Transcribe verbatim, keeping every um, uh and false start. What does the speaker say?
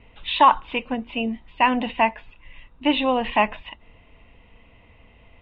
shot sequencing, sound effects, visual effects,